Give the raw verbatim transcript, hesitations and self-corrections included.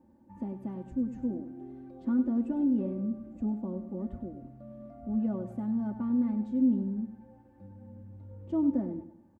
在在处处，常得庄严诸佛国土，无有三恶八难之名。众等